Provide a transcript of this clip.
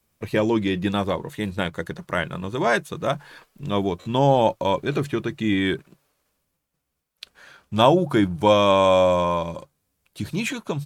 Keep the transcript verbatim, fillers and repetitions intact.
археология динозавров. Я не знаю, как это правильно называется, да, вот, но это все-таки наукой в техническом